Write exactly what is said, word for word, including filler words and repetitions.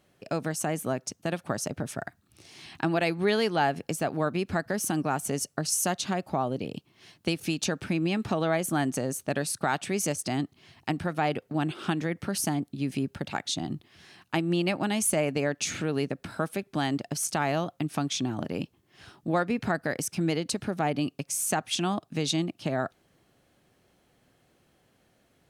oversized look that, of course, I prefer. And what I really love is that Warby Parker sunglasses are such high quality. They feature premium polarized lenses that are scratch resistant and provide one hundred percent U V protection. I mean it when I say they are truly the perfect blend of style and functionality. Warby Parker is committed to providing exceptional vision care.